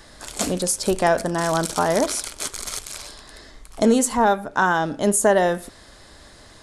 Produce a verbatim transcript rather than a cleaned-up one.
Let me just take out the nylon pliers. And these have, um, instead of